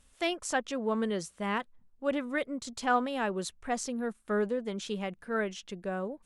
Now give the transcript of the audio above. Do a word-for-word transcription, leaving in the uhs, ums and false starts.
think such a woman as that would have written to tell me I was pressing her further than she had courage to go?